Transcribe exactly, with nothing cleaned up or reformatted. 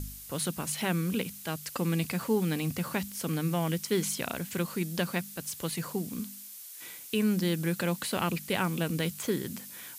och så pass hemligt att kommunikationen inte skett som den vanligtvis gör för att skydda skeppets position. Indy brukar också alltid anlända i tid